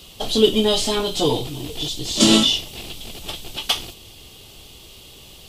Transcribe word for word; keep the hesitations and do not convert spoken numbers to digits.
Absolutely no sound at all, just this switch.